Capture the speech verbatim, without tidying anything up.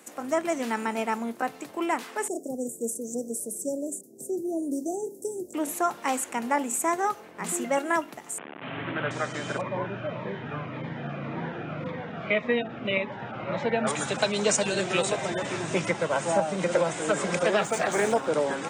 responderle de una manera muy particular, pues a través de sus redes sociales subió un video que incluso ha escandalizado a cibernautas. Jefe, eh, ¿no sabíamos que usted también ya salió del closet? ¿Y que te vas? ¿Y que te vas? ¿Y que te vas? Abriendo, pero